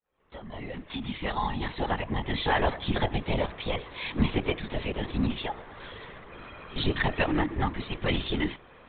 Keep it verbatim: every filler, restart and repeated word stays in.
Tom a eu un petit différend hier soir avec Natacha alors qu'ils répétaient leurs pièces, mais c'était tout à fait insignifiant. J'ai très peur maintenant que ces policiers ne...